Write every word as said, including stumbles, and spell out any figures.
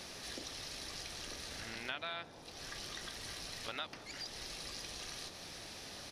Nada. One up.